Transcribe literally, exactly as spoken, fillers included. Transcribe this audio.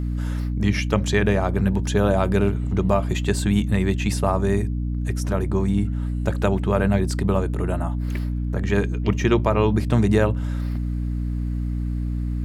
Když tam přijede Jágr, nebo přijel Jágr v dobách ještě svý největší slávy extraligový, tak ta O dva Arena vždycky byla vyprodaná. Takže určitou paralelu bych tam viděl.